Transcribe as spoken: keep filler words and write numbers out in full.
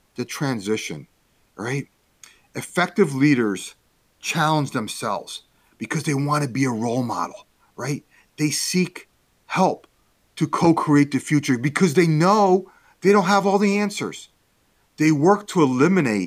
the transition, right? Effective leaders challenge themselves because they want to be a role model, right? They seek help to co-create the future because they know they don't have all the answers. They work to eliminate